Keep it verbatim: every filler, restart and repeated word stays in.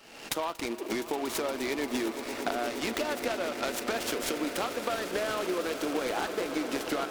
Talking before we started the interview, uh, you guys got a, a special, so we talk about it now, you want it to wait. I think you just drop